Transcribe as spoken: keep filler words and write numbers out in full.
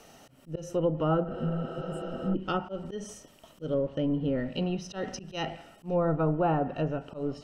this little bug off of this little thing here, and you start to get more of a web as opposed